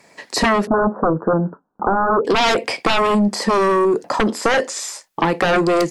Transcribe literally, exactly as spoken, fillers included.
two of my children. I like going to concerts. I go with